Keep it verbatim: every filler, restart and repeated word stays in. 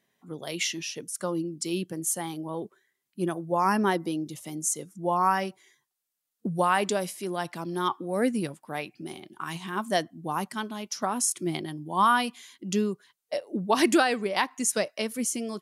relationships, going deep and saying, well, you know, why am I being defensive? Why, why do I feel like I'm not worthy of great men? I have that. Why can't I trust men? And why do, why do I react this way every single